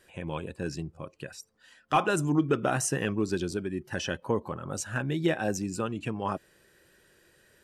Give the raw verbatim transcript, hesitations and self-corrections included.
حمایت از این پادکست. قبل از ورود به بحث امروز اجازه بدید تشکر کنم از همه عزیزانی که محبت